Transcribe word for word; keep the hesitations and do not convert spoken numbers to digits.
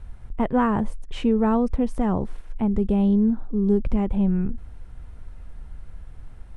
At last she roused herself and again looked at him.